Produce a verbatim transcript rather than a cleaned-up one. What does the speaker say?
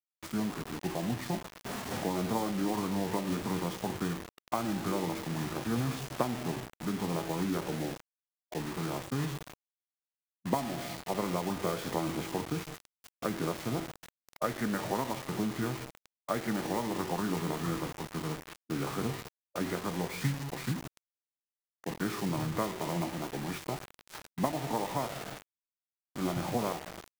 que preocupa mucho. Con la entrada en vigor del nuevo plan director de transporte han empeorado las comunicaciones, tanto dentro de la cuadrilla como con Vitoria-Gasteiz. Vamos a darle la vuelta a ese plan de transportes, hay que dársela, hay que mejorar las frecuencias, hay que mejorar los recorridos de las líneas de transporte de, de viajeros, hay que hacerlo sí o sí, porque es fundamental para una zona como esta. Vamos a trabajar en la mejora